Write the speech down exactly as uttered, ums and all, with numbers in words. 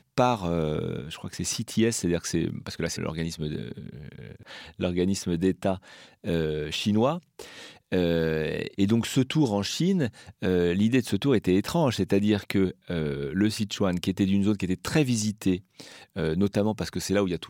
par, euh, je crois que c'est C T S, c'est-à-dire que c'est, parce que là c'est l'organisme, de, euh, l'organisme d'État euh, chinois. Euh, et donc ce tour en Chine, euh, l'idée de ce tour était étrange, c'est-à-dire que euh, le Sichuan, qui était d'une zone qui était très visitée, euh, notamment parce que c'est là où il y a tout